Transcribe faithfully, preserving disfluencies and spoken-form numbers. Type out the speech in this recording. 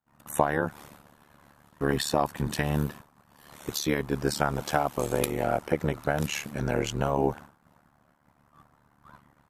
fire, very self-contained. You can see I did this on the top of a uh, picnic bench, and there's no